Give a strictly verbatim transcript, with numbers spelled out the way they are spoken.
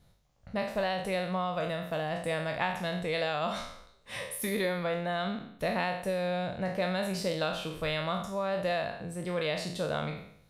megfeleltél ma, vagy nem feleltél meg, átmentél-e a szűrőn, vagy nem. Tehát nekem ez is egy lassú folyamat volt, de ez egy óriási csoda,